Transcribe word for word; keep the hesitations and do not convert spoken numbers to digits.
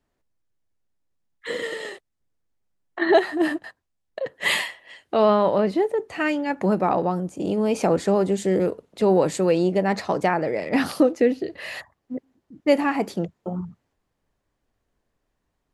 呃，我觉得他应该不会把我忘记，因为小时候就是就我是唯一跟他吵架的人，然后就是对他还挺凶